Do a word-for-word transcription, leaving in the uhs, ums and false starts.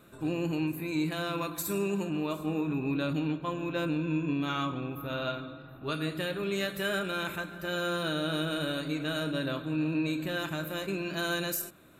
فَأْتُوهُمْ فِيهَا وَاكْسُوهُمْ وَقُولُوا لَهُمْ قَوْلًا مَّعْرُوفًا وَابْتَلُوا الْيَتَامَى حَتَّىٰ إِذَا بَلَغُوا النِّكَاحَ فَإِنْ آنَسْتُم